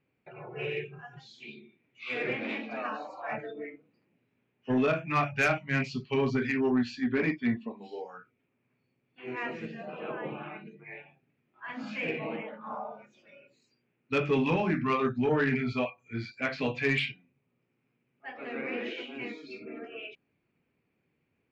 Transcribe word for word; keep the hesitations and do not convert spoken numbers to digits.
and away from the sheep, driven and tossed by the wind. For let not that man suppose that he will receive anything from the Lord. He has a double-minded man, unstable in all his ways. Let the lowly brother glory in his, his exaltation. Let the rich in his humiliation.